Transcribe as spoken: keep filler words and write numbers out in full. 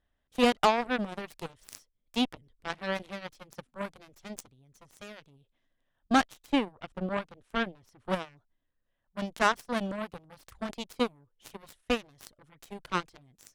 She had all her mother's gifts, deepened by her inheritance of Morgan intensity and sincerity, much, too, of the Morgan firmness of will. When Jocelyn Morgan was twenty-two, she was famous over two continents.